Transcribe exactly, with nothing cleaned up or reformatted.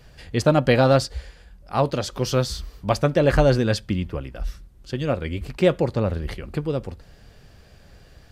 están apegadas a otras cosas bastante alejadas de la espiritualidad. Señora Arregui, ¿qué, qué aporta la religión? ¿Qué puede aportar?